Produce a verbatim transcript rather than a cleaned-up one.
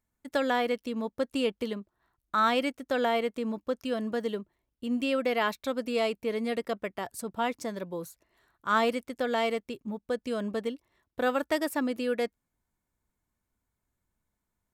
തൊള്ളായിരത്തിമുപ്പത്തിയെട്ടിലും ആയിരത്തിതൊള്ളായിരത്തിമുപ്പത്തിയൊൻപതിലും ഇന്ത്യയുടെ രാഷ്ട്രപതിയായി തിരഞ്ഞെടുക്കപ്പെട്ട സുഭാഷ് ചന്ദ്രബോസ്, ആയിരത്തിതൊള്ളായിരത്തിമുപ്പത്തിയൊൻപതിൽ പ്രവർത്തകസമിതിയുടെ